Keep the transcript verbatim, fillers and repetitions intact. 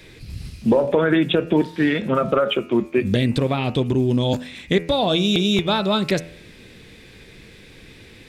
Buon pomeriggio a tutti, un abbraccio a tutti. Ben trovato Bruno. E poi vado anche a